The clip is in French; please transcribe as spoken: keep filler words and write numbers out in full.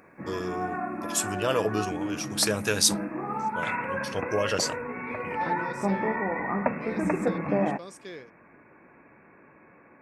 euh, pour subvenir à leurs besoins. Et je trouve que c'est intéressant. Voilà, donc je t'encourage à ça. Ah, no, con sì. poco, anche se Sì, sì, perché je pense que